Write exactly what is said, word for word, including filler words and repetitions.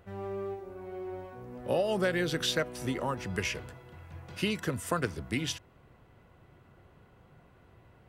All that is except the archbishop. He confronted the beast